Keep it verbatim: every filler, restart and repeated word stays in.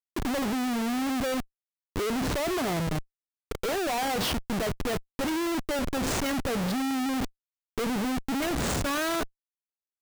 mas ainda ele só mama. Eu acho que daqui a trinta ou sessenta dias eles vão começar